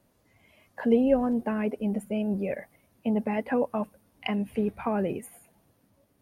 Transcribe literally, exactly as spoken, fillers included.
Cleon died in the same year, in the Battle of Amphipolis.